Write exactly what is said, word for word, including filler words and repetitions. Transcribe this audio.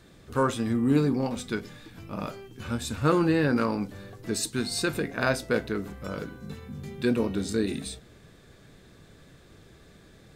A person who really wants to uh, hone in on the specific aspect of uh, dental disease.